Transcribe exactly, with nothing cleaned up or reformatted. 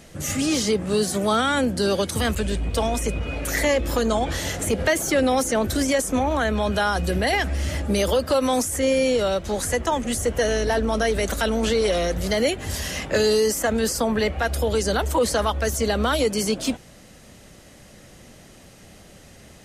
Puis j'ai besoin de retrouver un peu de temps, c'est très prenant, c'est passionnant, c'est enthousiasmant un mandat de maire, mais recommencer pour sept ans, en plus là le mandat il va être rallongé d'une année, euh, ça me semblait pas trop raisonnable, il faut savoir passer la main, il y a des équipes